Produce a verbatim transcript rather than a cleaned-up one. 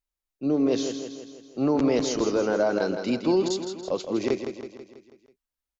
Només només s'ordenaran en títols els projectes